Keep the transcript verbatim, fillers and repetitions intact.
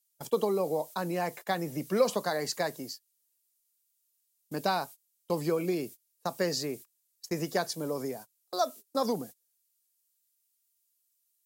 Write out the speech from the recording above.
αυτό το λόγο, αν η ΑΕΚ κάνει διπλό στο Καραϊσκάκης, μετά το βιολί θα παίζει στη δικιά της μελωδία. Αλλά να δούμε.